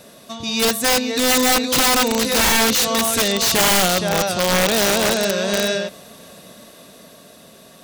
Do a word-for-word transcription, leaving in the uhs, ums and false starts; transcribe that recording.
یه زندون که روزش مثل شب و تاره